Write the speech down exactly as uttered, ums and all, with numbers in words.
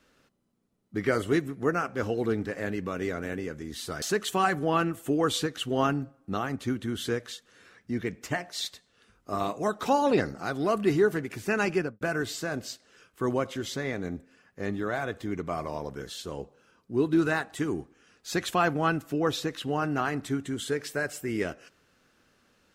because we've, we're not beholden to anybody on any of these sites. six five one, four six one, nine two two six. You could text uh, or call in. I'd love to hear from you because then I get a better sense for what you're saying and, and your attitude about all of this. So we'll do that too. six five one, four six one, nine two two six. That's the... Uh,